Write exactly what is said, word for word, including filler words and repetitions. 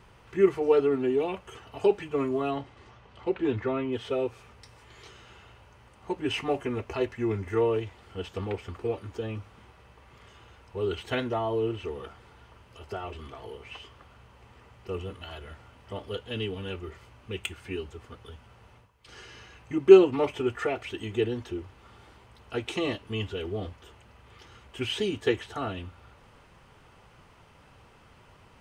Beautiful weather in New York. I hope you're doing well. I hope you're enjoying yourself. I hope you're smoking the pipe you enjoy. That's the most important thing. Whether it's ten dollars or a thousand dollars. Doesn't matter. Don't let anyone ever make you feel differently. You build most of the traps that you get into. I can't means I won't. To see takes time.